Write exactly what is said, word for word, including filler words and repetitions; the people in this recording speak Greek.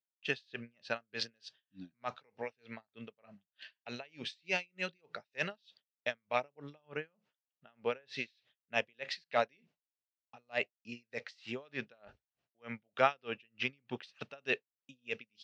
και σε, σε ένα business ναι. μακροπρόθεσμα το πράγμα. Αλλά η ουσία είναι ότι ο καθένας είναι πάρα πολύ ωραίο να μπορέσεις να επιλέξεις κάτι, αλλά η δεξιότητα που είναι που κάτω και εκείνη που εξαρτάται η επιτυχία